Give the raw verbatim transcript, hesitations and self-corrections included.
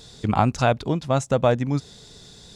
antreibt und was dabei die Musik